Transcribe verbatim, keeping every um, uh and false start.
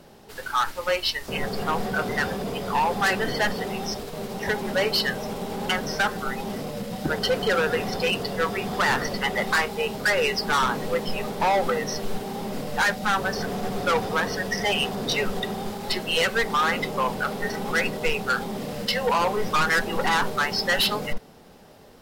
the consolation and help of heaven in all my necessities, tribulations, and sufferings. Particularly state your request, and that I may praise God with you always. I promise, though blessed Saint Jude, to be ever mindful of this great favor, to always honor you as my special